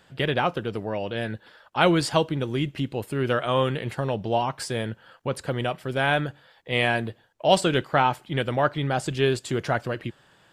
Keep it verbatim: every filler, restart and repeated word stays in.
get it out there to the world. And I was helping to lead people through their own internal blocks and what's coming up for them, and also to craft, you know, the marketing messages to attract the right people.